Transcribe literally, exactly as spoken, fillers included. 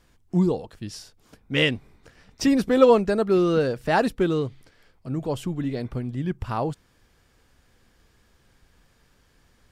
Udover quiz. Men tiende spillerunde, den er blevet færdigspillet, og nu går Superligaen på en lille pause.